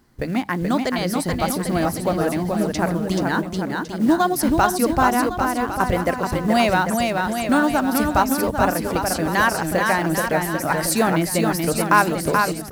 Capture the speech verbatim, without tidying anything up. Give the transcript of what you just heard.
A no tener esos espacios nuevos cuando tenemos mucha rutina, no damos espacio para aprender cosas nuevas, no nos damos espacio para reflexionar acerca de nuestras acciones, de nuestros hábitos.